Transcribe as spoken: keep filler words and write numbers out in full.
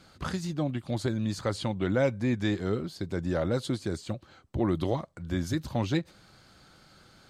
président du conseil d'administration de l'A D D E, c'est-à-dire l'Association pour le droit des étrangers.